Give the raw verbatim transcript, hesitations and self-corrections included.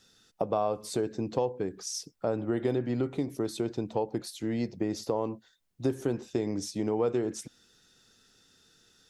about certain topics. And we're going to be looking for certain topics to read based on different things, you know, whether it's